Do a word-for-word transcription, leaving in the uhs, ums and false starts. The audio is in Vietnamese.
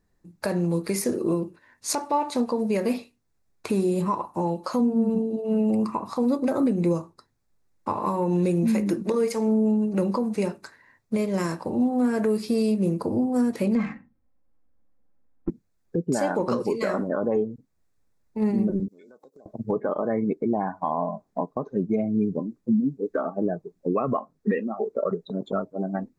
cần một cái sự support trong công việc ấy, thì họ không họ không giúp đỡ mình được. Họ mình Ừ. phải tự bơi trong đống công việc, nên là cũng đôi khi mình cũng thấy nản. Tức Sếp là của không cậu hỗ thế trợ nào? này ở đây, Ừ. mình hiểu là tức là không hỗ trợ ở đây nghĩa là họ họ có thời gian nhưng vẫn không muốn hỗ trợ, hay là họ quá bận để mà hỗ trợ được cho cho cho Lan Anh.